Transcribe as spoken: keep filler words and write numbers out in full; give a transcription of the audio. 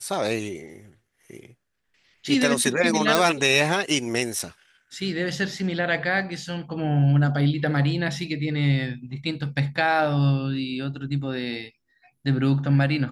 ¿sabes? Y, y- y Sí, te debe lo ser sirven en una similar, bandeja inmensa. sí, debe ser similar acá, que son como una pailita marina, así que tiene distintos pescados y otro tipo de, de productos marinos.